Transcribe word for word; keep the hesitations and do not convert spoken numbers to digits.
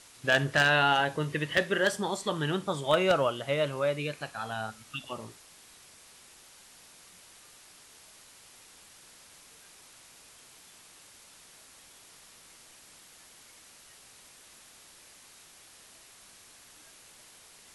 ده انت كنت بتحب الرسم اصلا من وانت صغير، ولا هي الهواية دي جاتلك على كبر؟